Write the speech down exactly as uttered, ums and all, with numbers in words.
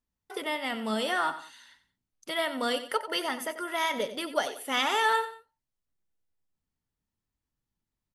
cho nên là mới ờ, cho nên mới copy thằng Sakura để đi quậy phá á.